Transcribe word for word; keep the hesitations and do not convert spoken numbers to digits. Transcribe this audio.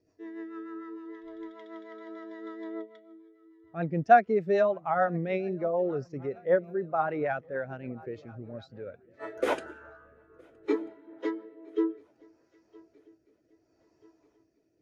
On Kentucky Afield, our main goal is to get everybody out there hunting and fishing who wants to do it.